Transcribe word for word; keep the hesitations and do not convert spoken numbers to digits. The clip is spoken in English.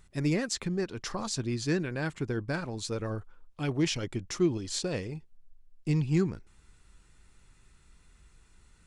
and the ants commit atrocities in and after their battles that are, I wish I could truly say, inhuman.